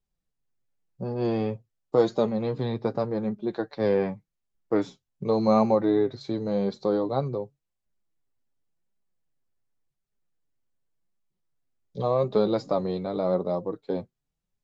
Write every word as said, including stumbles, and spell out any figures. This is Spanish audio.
Eh, pues también infinita también implica que pues no me va a morir si me estoy ahogando. No, entonces la estamina, la verdad, porque